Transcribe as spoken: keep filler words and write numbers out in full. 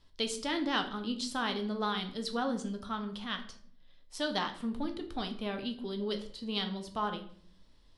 They stand out on each side in the lion as well as in the common cat, so that from point to point they are equal in width to the animal's body.